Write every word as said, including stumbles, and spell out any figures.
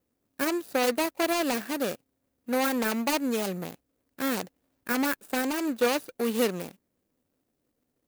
ᱟᱢ ᱥᱚᱭᱫᱟ ᱠᱚᱨᱟᱣ ᱞᱟᱦᱟᱨᱮ ᱱᱚᱣᱟ ᱱᱟᱢᱵᱟᱨ ᱧᱮᱞ ᱢᱮ ᱟᱨ ᱟᱢᱟᱜ ᱥᱟᱱᱟᱢ ᱡᱚᱥ ᱩᱭᱦᱟᱹᱨ ᱢᱮ ᱾